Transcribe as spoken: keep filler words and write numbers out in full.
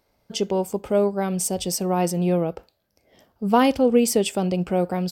eligible for programs such as Horizon Europe. Vital research funding programs